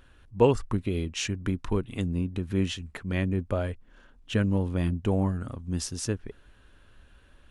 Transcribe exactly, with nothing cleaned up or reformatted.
Both brigades should be put in the division commanded by General Van Dorn of Mississippi.